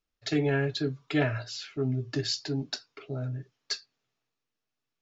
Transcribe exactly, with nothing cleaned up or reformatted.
Letting out of gas from the distant planet.